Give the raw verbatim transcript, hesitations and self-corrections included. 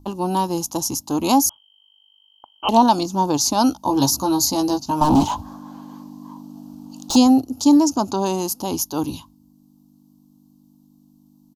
alguna de estas historias era la misma versión o las conocían de otra manera. ¿Quién, quién les contó esta historia?